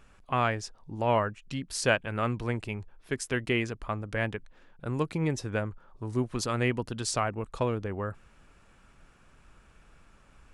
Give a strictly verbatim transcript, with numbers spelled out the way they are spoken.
Eyes, large, deep-set, and unblinking, fixed their gaze upon the bandit, and looking into them, Leloup was unable to decide what color they were.